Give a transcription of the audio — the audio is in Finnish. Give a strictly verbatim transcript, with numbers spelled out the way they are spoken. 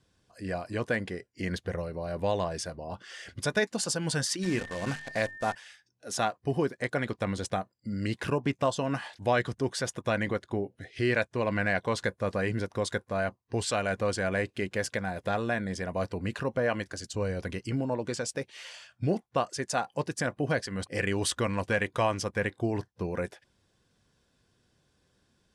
ja jotenkin inspiroivaa ja valaisevaa. Mutta sä teit tuossa semmoisen siirron, että sä puhuit eka niinku tämmöisestä mikrobitason vaikutuksesta, tai niinku, että kun hiiret tuolla menee ja koskettaa, tai ihmiset koskettaa ja pussailee toisiaan ja leikkii keskenään ja tälleen, niin siinä vaihtuu mikrobeja, mitkä sitten suojaa jotenkin immunologisesti. Mutta sit sä otit siinä puheeksi myös eri uskonnot, eri kansat, eri kulttuurit.